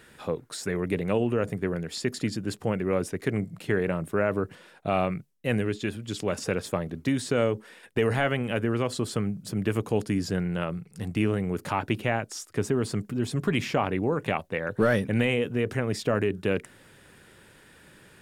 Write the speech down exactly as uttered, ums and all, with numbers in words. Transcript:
hoax. They were getting older. I think they were in their sixties at this point. They realized they couldn't carry it on forever. Um, and there was just, just less satisfying to do so. They were having uh, – there was also some some difficulties in um, in dealing with copycats because there was some there's some pretty shoddy work out there. Right. And they, they apparently started uh,